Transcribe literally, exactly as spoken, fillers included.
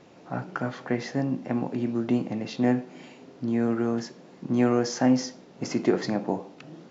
Alkaff Crescent, M O E Building and National Neuroscience Institute of Singapore